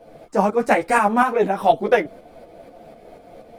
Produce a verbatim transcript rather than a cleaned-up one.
จอยก็ใจกล้ามากเลยนะขอกูแต่ง